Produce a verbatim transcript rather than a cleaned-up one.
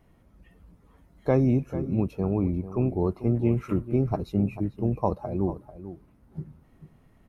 该遗址目前位于中国天津市滨海新区东炮台路。